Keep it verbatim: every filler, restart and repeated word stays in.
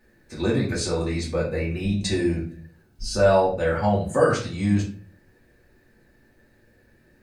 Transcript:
living facilities, but they need to sell their home first to use